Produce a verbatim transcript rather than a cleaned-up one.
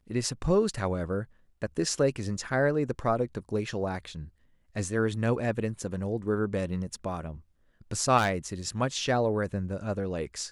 It is supposed, however, that this lake is entirely the product of glacial action, as there is no evidence of an old riverbed in its bottom. Besides, it is much shallower than the other lakes.